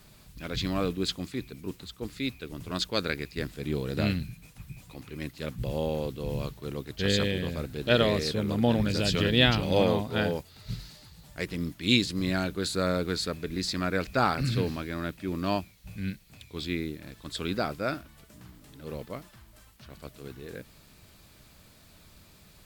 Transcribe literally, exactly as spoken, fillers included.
ha racimolato due sconfitte, brutte sconfitte contro una squadra che ti è inferiore, dai. Mm. Complimenti al Bodo, a quello che ci ha eh, saputo far vedere, però insomma mo non esageriamo, gioco, no? eh. ai tempismi, a questa, questa bellissima realtà, insomma, che non è più no mm. così consolidata in Europa, ce l'ha fatto vedere.